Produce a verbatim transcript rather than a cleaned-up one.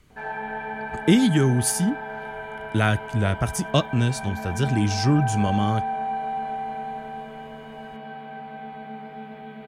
Et il y a aussi la, la partie hotness, donc c'est-à-dire les jeux du moment.